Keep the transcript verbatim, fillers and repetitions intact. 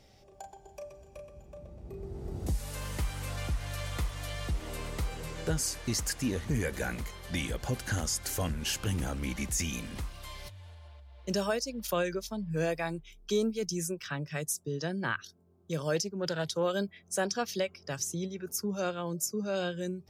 Das ist der Hörgang, der Podcast von Springer Medizin. In der heutigen Folge von Hörgang gehen wir diesen Krankheitsbildern nach. Ihre heutige Moderatorin Sandra Fleck darf Sie, liebe Zuhörer und Zuhörerinnen,